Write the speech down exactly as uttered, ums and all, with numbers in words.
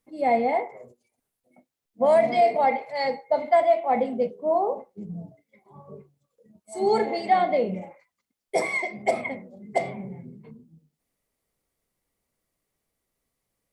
की आया है वर्ड दे अकॉर्डिंग कविता दे अकॉर्डिंग देखो सूरबीरां दे